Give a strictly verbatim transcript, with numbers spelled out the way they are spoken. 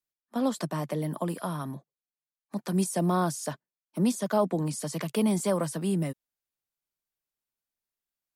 Valosta päätellen oli aamu. Mutta missä maassa ja missä kaupungissa sekä kenen seurassa viime